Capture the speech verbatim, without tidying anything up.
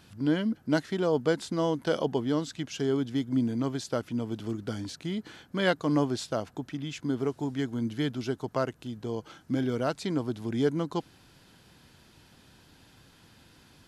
Na chwilę obecną te obowiązki przejęły dwie gminy, Nowy Staw i Nowy Dwór Gdański. My jako Nowy Staw kupiliśmy w roku ubiegłym dwie duże koparki do melioracji, Nowy Dwór jedną koparkę.